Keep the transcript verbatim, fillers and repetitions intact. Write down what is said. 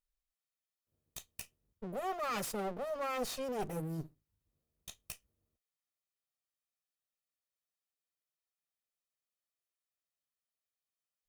Goma sau goma shi ne ɗari.